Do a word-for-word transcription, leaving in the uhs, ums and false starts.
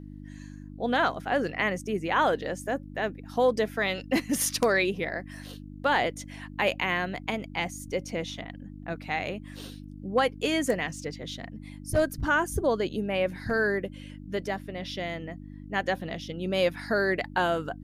Well, no, if I was an anesthesiologist, that that'd be a whole different story here. But I am an esthetician, okay? What is an esthetician? So it's possible that you may have heard the definition, not definition, you may have heard of